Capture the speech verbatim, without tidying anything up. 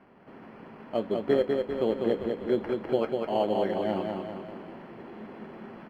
of the pit so it gets a good support all the way around.